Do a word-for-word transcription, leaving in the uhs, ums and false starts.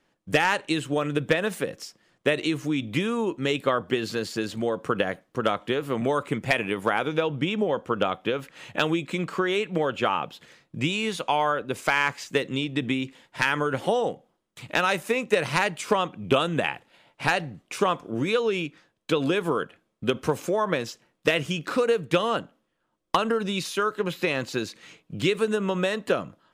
That is one of the benefits, that if we do make our businesses more product, productive or more competitive, rather, they'll be more productive and we can create more jobs. These are the facts that need to be hammered home. And I think that had Trump done that, had Trump really delivered the performance that he could have done under these circumstances, given the momentum